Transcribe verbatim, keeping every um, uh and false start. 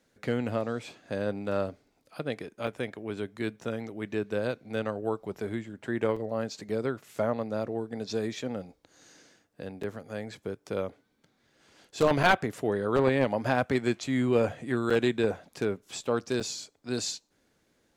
coon hunters, and uh, I think it. I think it was a good thing that we did that. And then our work with the Hoosier Tree Dog Alliance together, founding that organization, and and different things. But uh, so I'm happy for you. I really am. I'm happy that you uh, you're ready to to start this this